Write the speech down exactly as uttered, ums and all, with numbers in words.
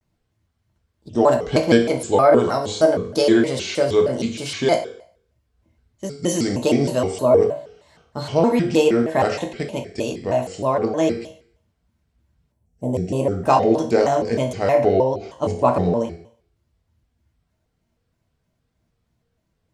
You want to picnic in Florida, and all of a sudden a gator just shows up and eats your shit. This, this is in Gainesville, Florida. A hungry gator crashed a picnic date by a Florida lake. And the gator gobbled down an entire bowl of guacamole.